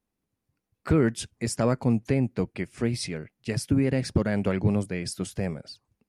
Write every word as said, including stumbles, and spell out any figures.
Kurtz estaba contento que Frazier ya estuviera explorando algunos de estos temas.